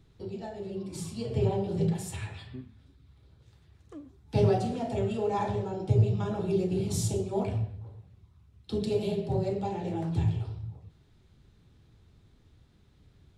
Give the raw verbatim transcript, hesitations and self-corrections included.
de vida de veintisiete años de casada. Pero allí me atreví a orar, levanté mis manos y le dije, Señor, tú tienes el poder para levantarlo.